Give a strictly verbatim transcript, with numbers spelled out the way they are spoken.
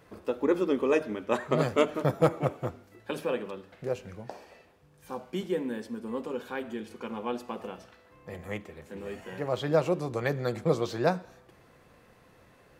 Τα κουρέψα το Νικολάκη μετά. Ναι. Καλησπέρα και πάλι. Γεια σου, Νικό. Θα πήγαινες με τον Ότο Ρεχάγκελ στο καρναβάλι της Πάτρας? Εννοείται, ρε φίλε. Εννοείται. Και Βασιλιά, όταν τον έντυναν κιόλας Βασιλιά.